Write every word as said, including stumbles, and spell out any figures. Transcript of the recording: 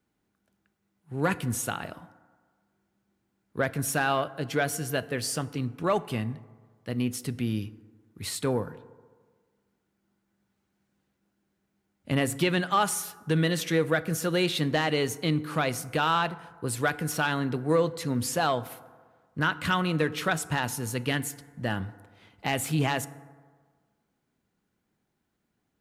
Reconcile. Reconcile addresses that there's something broken that needs to be restored. And has given us the ministry of reconciliation, that is, in Christ, God was reconciling the world to himself, not counting their trespasses against them, as he has